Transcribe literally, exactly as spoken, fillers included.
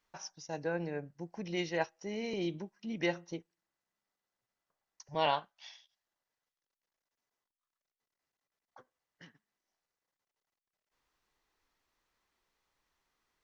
parce que ça donne euh, beaucoup de légèreté et beaucoup de liberté. Voilà.